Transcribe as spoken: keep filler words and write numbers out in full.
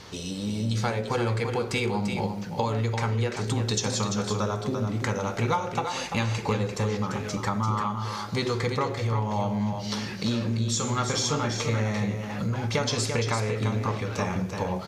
di fare quello che potevo, o, o le ho cambiate tutte, cioè sono andato dalla pubblica, dalla privata e anche quella telematica, ma vedo che proprio sono una persona che non piace sprecare il proprio tempo.